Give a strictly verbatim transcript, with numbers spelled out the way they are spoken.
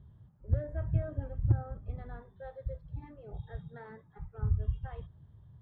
Wills appears in the film in an uncredited cameo as Man at Francis Stipe.